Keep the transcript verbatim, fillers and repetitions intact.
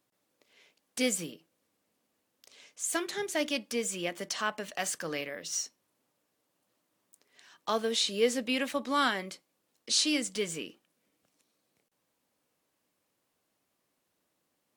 Dizzy. Sometimes I get dizzy at the top of escalators. Although she is a beautiful blonde, she is dizzy.